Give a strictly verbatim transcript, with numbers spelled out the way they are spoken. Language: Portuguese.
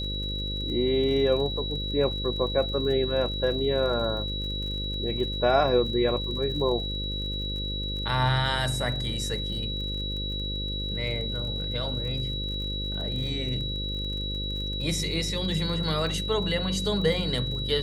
E eu não tô com tempo pra tocar também, né? Até minha, minha guitarra eu dei ela pro meu irmão. Ah, saquei isso aqui. Né, não, realmente. Aí. Esse, esse é um dos meus maiores problemas também, né? Porque